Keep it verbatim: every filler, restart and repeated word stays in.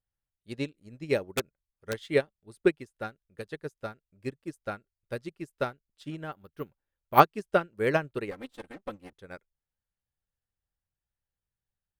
இதில் இந்தியாவுடன் Russia, Uzbekistan, Kazakhstan, Kyrgyzstan, Tajikistan, சீனா மற்றும் பாகிஸ்தான் வேளாண் துறை அமைச்சர்கள் பங்கேற்றனர்.